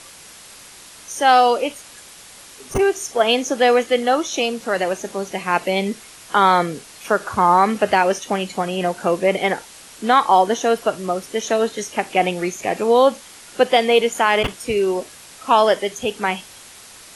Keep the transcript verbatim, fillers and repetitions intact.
So, it's to explain, so there was the No Shame tour that was supposed to happen um, for Calm, but that was twenty twenty, you know, COVID, and not all the shows, but most of the shows just kept getting rescheduled, but then they decided to call it the Take My